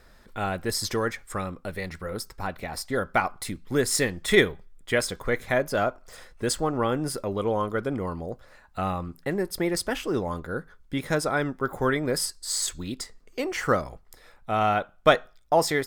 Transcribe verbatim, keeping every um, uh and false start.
Uh, this is George from Avenge Bros, the podcast you're about to listen to. Just a quick heads up, this one runs a little longer than normal, um, and it's made especially longer because I'm recording this sweet intro. Uh, but all serious,